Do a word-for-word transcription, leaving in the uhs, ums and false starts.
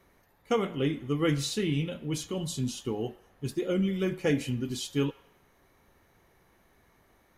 Currently, the Racine, Wisconsin store is the only location that is still